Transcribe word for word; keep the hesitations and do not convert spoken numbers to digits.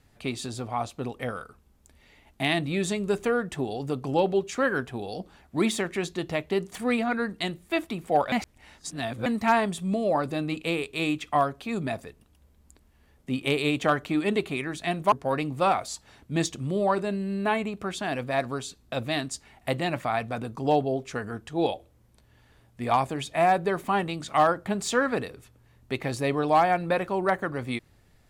cases of hospital error. And using the third tool, the Global Trigger tool, researchers detected three hundred fifty-four, seven times more than the A H R Q method. The A H R Q indicators and reporting thus missed more than ninety percent of adverse events identified by the Global Trigger tool. The authors add their findings are conservative because they rely on medical record review